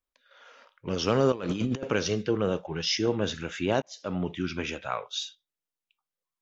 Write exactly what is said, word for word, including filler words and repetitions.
La zona de la llinda presenta una decoració amb esgrafiats amb motius vegetals.